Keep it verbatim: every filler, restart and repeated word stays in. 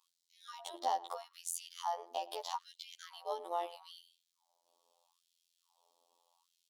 হয়তো তাতকৈ বেছি ধান একে থাপতে আনিব নোৱাৰিবি।